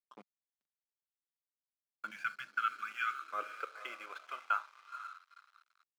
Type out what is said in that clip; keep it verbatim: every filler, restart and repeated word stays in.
ونثبت لما إياك على التوحيد والسنة.